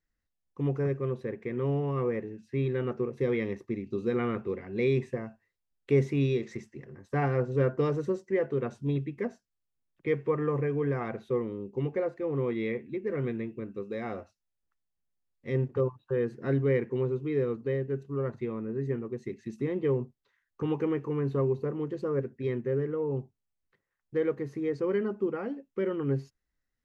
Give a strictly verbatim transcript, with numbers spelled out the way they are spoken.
como que de conocer que no, a ver si la natura, si habían espíritus de la naturaleza, que si existían las hadas, o sea, todas esas criaturas míticas que por lo regular son como que las que uno oye literalmente en cuentos de hadas. Entonces, al ver como esos videos de, de exploraciones diciendo que sí existían, yo como que me comenzó a gustar mucho esa vertiente de lo, de lo que sí es sobrenatural, pero no necesariamente